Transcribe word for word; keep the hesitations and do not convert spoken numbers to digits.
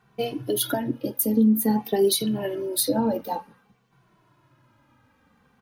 Euskal Etxegintza Tradizionalaren Museoa baitago.